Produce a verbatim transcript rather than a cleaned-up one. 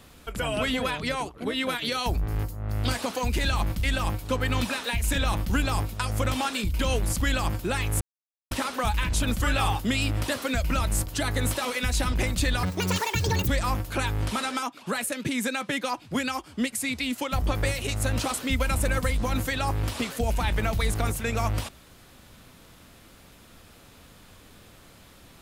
Where you at, yo? Where you at, yo? Microphone killer, illa, going on black like Silla, Rilla, out for the money, dough, squilla, lights, camera, action thriller. Me, definite bloods, dragon stout in a champagne chiller. Twitter, clap, man I'm out, rice and peas in a bigger winner. Mix C D full up a bare hits and trust me when I say the rate one filler. Big four five in a waist gun slinger.